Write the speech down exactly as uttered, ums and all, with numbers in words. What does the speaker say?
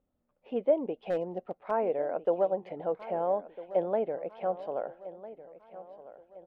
He then became the proprietor of the Wellington Hotel and later a counselor.